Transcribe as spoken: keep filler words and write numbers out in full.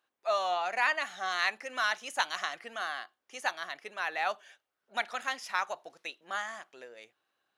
เอ่อร้านอาหารขึ้นมาที่สั่งอาหารขึ้นมาที่สั่งอาหารขึ้นมาแล้วมันค่อนข้างช้ากว่าปกติมากเลย